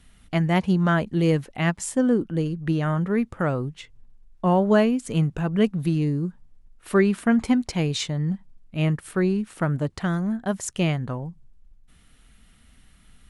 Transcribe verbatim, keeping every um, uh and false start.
and that he might live absolutely beyond reproach, always in public view, free from temptation, and free from the tongue of scandal.